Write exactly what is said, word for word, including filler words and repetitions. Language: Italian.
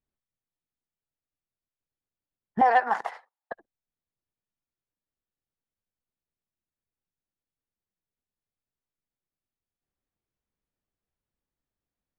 Eh, ma